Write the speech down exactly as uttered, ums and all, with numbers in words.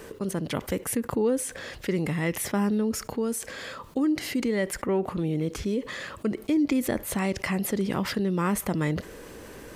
unseren Jobwechselkurs, für den Gehaltsverhandlungskurs und für die Let's Grow Community. Und in dieser Zeit kannst du dich auch für eine Mastermind